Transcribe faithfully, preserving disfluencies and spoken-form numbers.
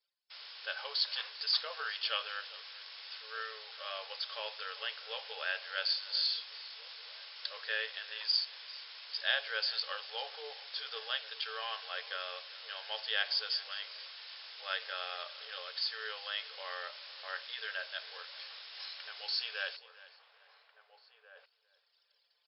that hosts can discover each other through uh, what's called their link local addresses. Okay, and these, these addresses are local to the link that you're on, like a you know multi-access link, like a you know like serial link or or an Ethernet network, and we'll see that here.